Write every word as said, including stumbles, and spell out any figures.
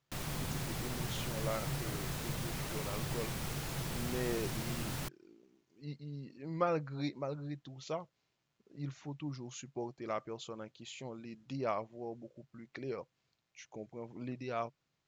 émotion là que, que, que l'alcool. Mais il, il, il, malgré, malgré tout ça, il faut toujours supporter la personne en question, l'aider à voir beaucoup plus clair. Tu comprends? L'aider à